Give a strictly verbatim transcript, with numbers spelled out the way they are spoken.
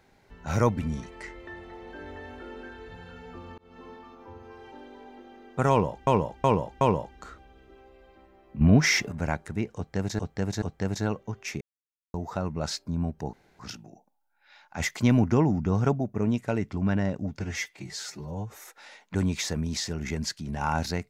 Hrobník. Prolog, prolog, prolog, prolog. Muž v rakvi otevřel, otevřel, otevřel oči a poslouchal vlastnímu pohřbu. Až k němu dolů do hrobu pronikaly tlumené útržky slov, do nich se mísil ženský nářek